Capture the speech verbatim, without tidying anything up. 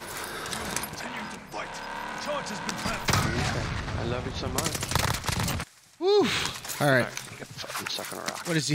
Continue to fight. Charge has been planted. I love you so much. Woo! All right. I'm stuck on a rock. What is he?